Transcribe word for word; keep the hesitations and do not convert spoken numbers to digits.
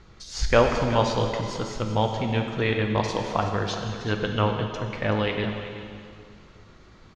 Skeletal muscle consists of multinucleated muscle fibers and exhibit no intercalated.